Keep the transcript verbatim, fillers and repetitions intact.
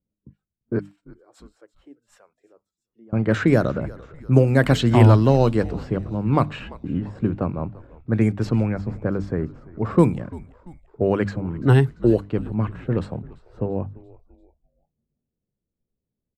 alltså, så kidsen till att bli engagerade. Många kanske gillar ja. laget och ser på någon match i slutändan. Men det är inte så många som ställer sig och sjunger. Och liksom Nej. åker på matcher och sånt. Så